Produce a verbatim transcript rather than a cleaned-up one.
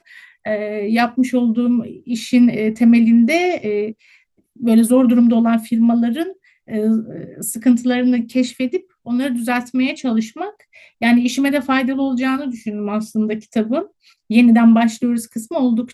E, yapmış olduğum işin e, temelinde e, böyle zor durumda olan firmaların e, sıkıntılarını keşfedip onları düzeltmeye çalışmak. Yani işime de faydalı olacağını düşündüm aslında kitabın. Yeniden başlıyoruz kısmı oldukça